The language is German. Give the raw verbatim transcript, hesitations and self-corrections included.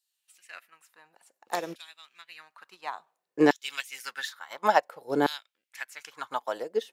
des Eröffnungsfilms Adam Driver und Marion Cotillard. Nach dem, was Sie so beschreiben, hat Corona tatsächlich noch eine Rolle gespielt?